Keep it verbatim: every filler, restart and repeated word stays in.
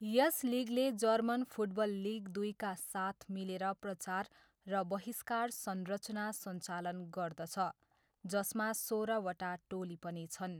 यस लिगले German football league दुईका साथ मिलेर प्रचार र बहिष्कार संरचना सञ्चालन गर्दछ, जसमा सोह्रवटा टोली पनि छन्।